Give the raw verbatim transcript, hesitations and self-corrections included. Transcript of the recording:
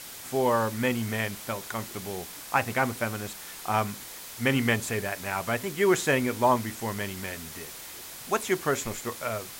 for many men felt comfortable. I think I'm a feminist. Um, many men say that now, but I think you were saying it long before many men did. What's your personal sto- uh,